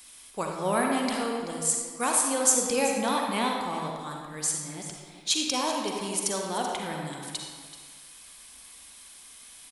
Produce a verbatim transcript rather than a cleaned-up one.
Forlorn and hopeless, Graciosa dared not now call upon Percinet. She doubted if he still loved her enough to